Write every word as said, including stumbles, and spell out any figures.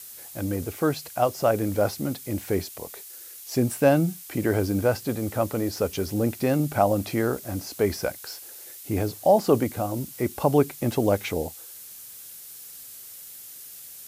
and made the first outside investment in Facebook. Since then, Peter has invested in companies such as LinkedIn, Palantir, and SpaceX. He has also become a public intellectual